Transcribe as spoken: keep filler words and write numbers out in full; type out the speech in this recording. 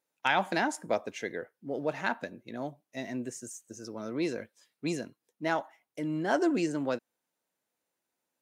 I often ask about the trigger. Well, what happened? You know, and, and this is this is one of the reason reason. Now, another reason why